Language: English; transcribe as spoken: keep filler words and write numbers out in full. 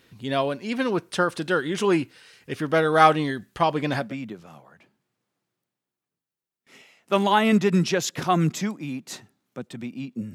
You know, and even with turf to dirt, usually if you're better routing, you're probably going to have be devoured. The lion didn't just come to eat, but to be eaten.